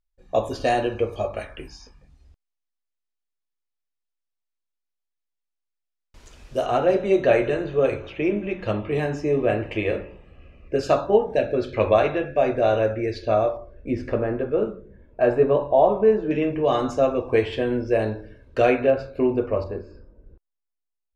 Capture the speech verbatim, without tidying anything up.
of the standard of our practice. The R I B A guidance were extremely comprehensive and clear. The support that was provided by the R I B A staff is commendable, as they were always willing to answer our questions and guide us through the process.